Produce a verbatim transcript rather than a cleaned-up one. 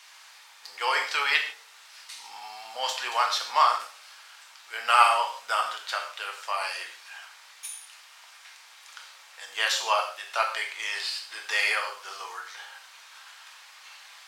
going through it mostly once a month. We're now down to chapter five. And guess what? The topic is the day of the Lord.